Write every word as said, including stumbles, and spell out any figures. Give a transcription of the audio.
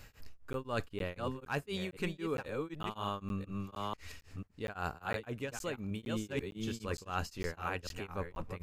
Good luck, yeah. I think you can do it. Um, um yeah, I, I guess like me, just like last year, I just gave up on things.